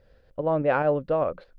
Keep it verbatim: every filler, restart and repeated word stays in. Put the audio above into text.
along the Isle of Dogs.